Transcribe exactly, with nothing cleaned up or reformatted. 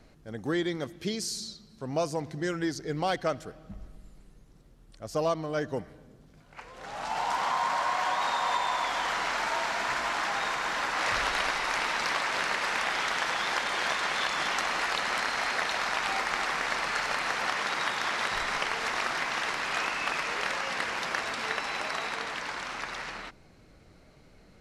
and a greeting of peace from Muslim communities in my country. Assalamu alaikum.